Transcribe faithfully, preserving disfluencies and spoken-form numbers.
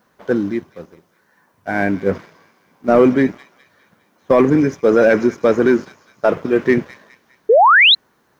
The leaf puzzle. And uh, now we'll be solving this puzzle as this puzzle is circulating